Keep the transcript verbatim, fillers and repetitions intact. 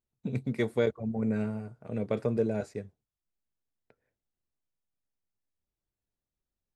que fue como una, a una parte donde la hacían.